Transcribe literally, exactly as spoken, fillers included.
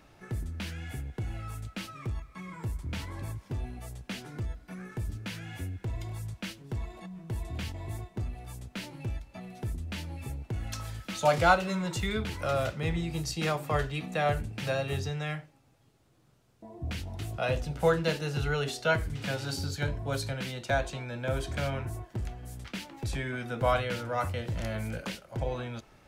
So I got it in the tube. Uh, maybe you can see how far deep down that is in there. Uh, it's important that this is really stuck because this is what's going to be attaching the nose cone to the body of the rocket and holding.